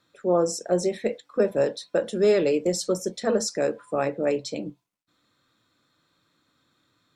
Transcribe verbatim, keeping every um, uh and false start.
'Twas as if it quivered, but really this was the telescope vibrating.